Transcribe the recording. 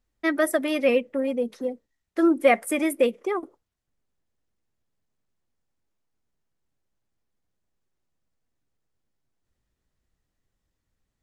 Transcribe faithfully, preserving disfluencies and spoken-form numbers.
मैं बस अभी रेड टू ही देखी है। तुम वेब सीरीज देखते हो?